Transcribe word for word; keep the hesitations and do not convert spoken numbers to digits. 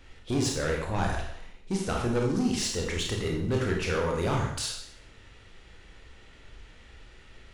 He's very quiet. He's not in the least interested in literature or the arts.